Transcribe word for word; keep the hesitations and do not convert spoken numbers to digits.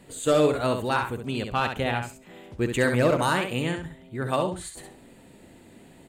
episode of Laugh With Me, a podcast with Jeremy Odom. I am your host.